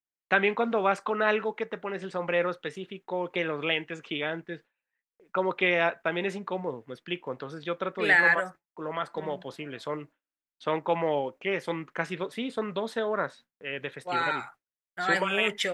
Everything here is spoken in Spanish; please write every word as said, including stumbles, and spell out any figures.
También cuando vas con algo que te pones el sombrero específico, que los lentes gigantes, como que ah, también es incómodo, me explico. Entonces yo trato de ir lo más, Claro. lo más cómodo Mm. posible. Son, son como, ¿qué? Son casi, do- sí, son doce horas eh, de festival. Wow. No, es Súmale, mucho.